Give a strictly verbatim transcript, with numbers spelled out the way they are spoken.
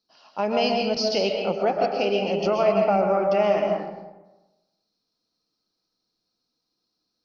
I made the mistake of replicating a drawing by Rodin.